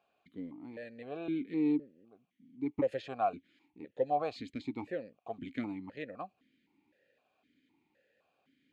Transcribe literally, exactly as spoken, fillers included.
A nivel eh, de profesional, ¿cómo ves esta situación? Complicada, imagino, ¿no?